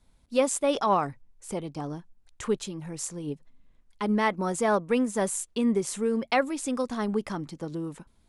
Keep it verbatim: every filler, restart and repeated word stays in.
"Yes, they are," said Adela, twitching her sleeve. "And Mademoiselle brings us in this room every single time we come to the Louvre."